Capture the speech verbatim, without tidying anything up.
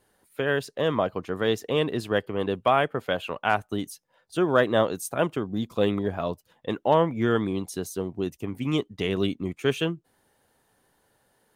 Ferris and Michael Gervais and is recommended by professional athletes. So right now, it's time to reclaim your health and arm your immune system with convenient daily nutrition.